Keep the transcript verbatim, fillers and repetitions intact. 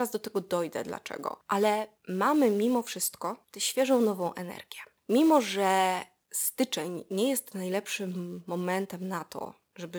do tego dojdę, dlaczego. Ale mamy mimo wszystko tę świeżą, nową energię. Mimo że styczeń nie jest najlepszym momentem na to, żeby